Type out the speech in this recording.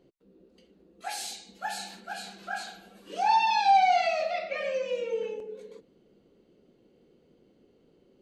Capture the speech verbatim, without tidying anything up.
Push, push, push, push. Yay!